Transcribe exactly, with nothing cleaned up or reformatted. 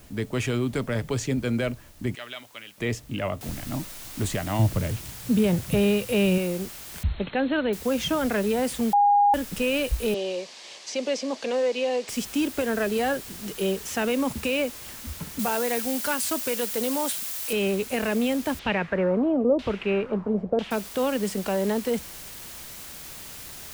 de cuello de útero para después sí entender de qué hablamos con el test y la vacuna, ¿no? Luciana, vamos por ahí. Bien, eh, eh, el cáncer de cuello en realidad es un cáncer que eh, siempre decimos que no debería existir, pero en realidad eh, sabemos que va a haber algún caso, pero tenemos eh, herramientas para prevenirlo, porque el principal factor desencadenante de